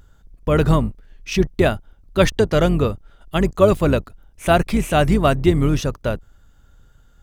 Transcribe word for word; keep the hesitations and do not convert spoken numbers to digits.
पडघम, शिट्ट्या, कष्टतरंग आणि कळफलक सारखी साधी वाद्ये मिळू शकतात.